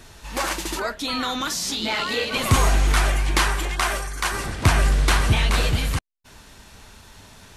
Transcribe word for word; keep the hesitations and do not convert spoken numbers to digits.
Working on my shit. Now get this work.